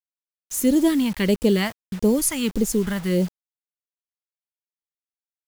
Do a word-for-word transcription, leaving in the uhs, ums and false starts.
சிறுதானியம் கிடைக்கல, தோசை எப்படி சுடுறது?